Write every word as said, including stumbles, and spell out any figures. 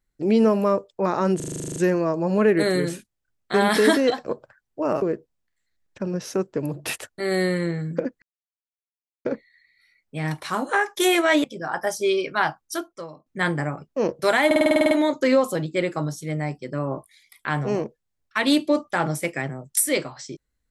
身のまは安全は守れるっていううん。前あ提であ、は、すごい楽しそうって思ってた。うん。いや、パワー系はいいけど、私、まあ、ちょっと、なんだろう、うん、ドラえもんと要素似てるかもしれないけど、あの、うん。ハリーポッターの世界の杖が欲しい。